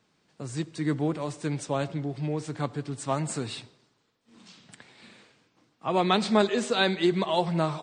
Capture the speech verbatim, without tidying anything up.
Das siebte Gebot aus dem zweiten Buch Mose, Kapitel zwanzig. Aber manchmal ist einem eben auch nach